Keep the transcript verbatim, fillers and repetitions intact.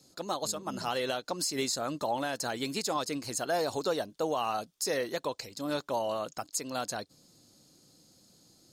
咁啊，我想問下你啦，嗯、今次你想講咧就係、是、認知障礙症，其實咧好多人都話，即係一個其中一個特徵啦，就係、是。